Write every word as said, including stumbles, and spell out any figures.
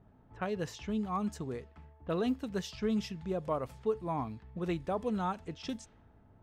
Tie the string onto it. The length of the string should be about a foot long. With a double knot, it should